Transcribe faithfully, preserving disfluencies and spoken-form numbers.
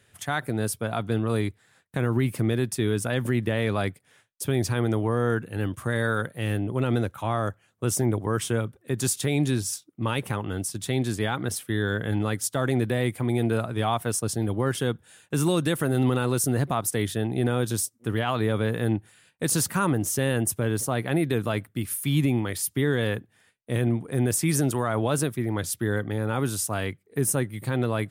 tracking this, but I've been really kind of recommitted to is every day, like spending time in the Word and in prayer. And when I'm in the car listening to worship, it just changes my countenance. It changes the atmosphere. And like starting the day, coming into the office, listening to worship is a little different than when I listen to the hip hop station. You know, it's just the reality of it. And it's just common sense, but it's like, I need to like be feeding my spirit. And in the seasons where I wasn't feeding my spirit, man, I was just like, it's like you kind of like